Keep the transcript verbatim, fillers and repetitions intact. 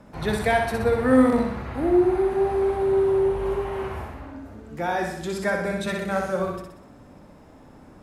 Just got to the room. Ooh. Guys, just got done checking out the hotel.